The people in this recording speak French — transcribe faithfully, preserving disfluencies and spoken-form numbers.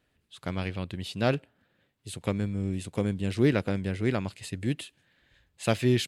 Ils sont quand même arrivés en demi-finale. Ils ont quand même, ils ont quand même bien joué. Il a quand même bien joué. Il a marqué ses buts. Ça fait,